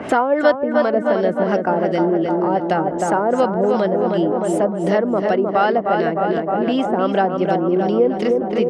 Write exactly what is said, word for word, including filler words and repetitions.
ಸಾಳ್ವ ತಿಮ್ಮರಸನ ಸಹಕಾರದಲ್ಲಿ ಆತ ಸಾರ್ವಭೌಮನಾಗಿ ಸದ್ಧರ್ಮ ಪರಿಪಾಲಕನಾಗಿ ಇಡೀ ಸಾಮ್ರಾಜ್ಯವನ್ನು ನಿಯಂತ್ರಿಸುತ್ತಿದ್ದ.